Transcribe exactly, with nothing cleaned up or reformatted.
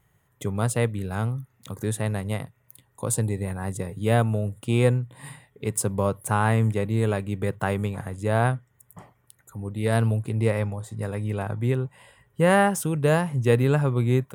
Cuma saya bilang, waktu itu saya nanya, kok sendirian aja? Ya mungkin it's about time, jadi lagi bad timing aja. Kemudian mungkin dia emosinya lagi labil. Ya sudah, jadilah begitu.